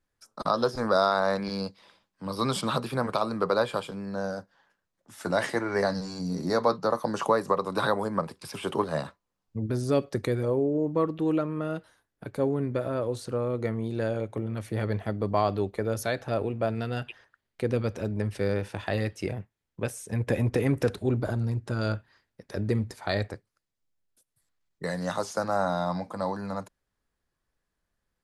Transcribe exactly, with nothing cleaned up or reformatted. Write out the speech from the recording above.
آه، لازم يبقى يعني. ما اظنش ان حد فينا متعلم ببلاش عشان آه، في الاخر يعني يقبض رقم مش كويس برضه. دي حاجه مهمه ما تكتسبش تقولها يعني. بالظبط كده. وبرضو لما اكون بقى اسرة جميلة كلنا فيها بنحب بعض وكده، ساعتها اقول بقى ان انا كده بتقدم في في حياتي يعني. بس انت انت امتى تقول بقى ان انت اتقدمت في حياتك؟ يعني حاسس انا ممكن اقول ان انا